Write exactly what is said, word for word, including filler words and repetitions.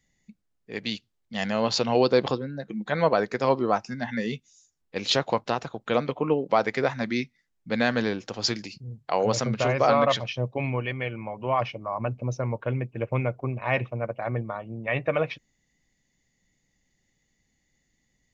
بيك. يعني هو مثلا هو ده بياخد منك المكالمه، بعد كده هو بيبعت لنا احنا ايه الشكوى بتاعتك والكلام ده كله، وبعد كده احنا بيه بنعمل التفاصيل دي، مم. او انا مثلا كنت بنشوف عايز بقى اعرف نكشف. عشان اكون ملم الموضوع، عشان لو عملت مثلا مكالمة تليفون اكون عارف انا بتعامل مع مين. يعني انت مالكش